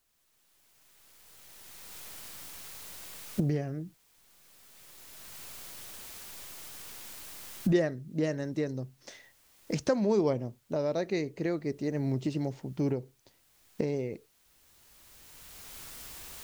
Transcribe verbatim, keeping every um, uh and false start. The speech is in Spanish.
Bien, bien, bien, entiendo. Está muy bueno. La verdad que creo que tiene muchísimo futuro. Eh,